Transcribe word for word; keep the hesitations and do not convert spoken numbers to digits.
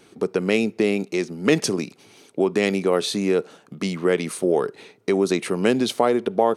But the main thing is mentally, will Danny Garcia be ready for it? It was a tremendous fight at the Barclays